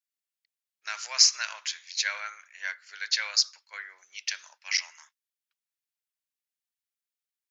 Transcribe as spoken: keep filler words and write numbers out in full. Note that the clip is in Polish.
Na własne oczy widziałem, jak wyleciała z pokoju niczem oparzona.